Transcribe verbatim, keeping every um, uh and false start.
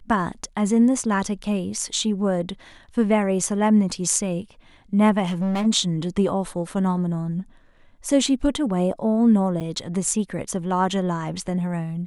But, as in this latter case, she would, for very solemnity's sake, never have mentioned the awful phenomenon. So she put away all knowledge of the secrets of larger lives than her own,